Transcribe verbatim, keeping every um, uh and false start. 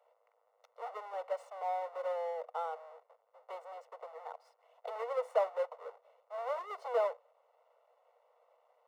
even like a small little um, business within your house, and you're going to sell locally, you really need to know